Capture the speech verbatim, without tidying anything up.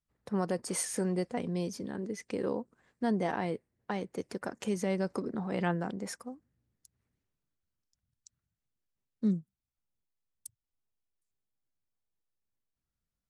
友達進んでたイメージなんですけど、なんであえ、あえてっていうか、経済学部の方選んだんですか？うん。